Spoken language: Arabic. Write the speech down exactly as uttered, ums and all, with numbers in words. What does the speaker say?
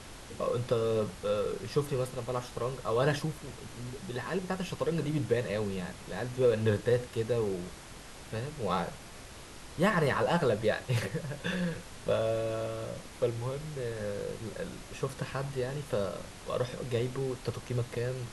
أو انت آه، شوفني مثلا بلعب شطرنج او انا اشوف العيال بتاعت الشطرنج دي بتبان قوي، يعني العيال بتبقى نردات كده و فاهم وع- يعني على الاغلب يعني ف... فالمهم آه، ال- ال- شفت حد يعني، فاروح جايبه، انت تقييمك كام؟